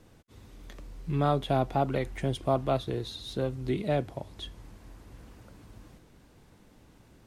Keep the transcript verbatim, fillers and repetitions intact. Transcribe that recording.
Malta Public Transport buses serve the airport.